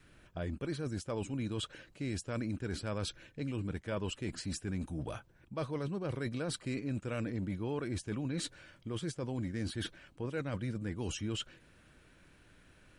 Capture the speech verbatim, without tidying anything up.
a empresas de Estados Unidos que están interesadas en los mercados que existen en Cuba. Bajo las nuevas reglas que entran en vigor este lunes, los estadounidenses podrán abrir negocios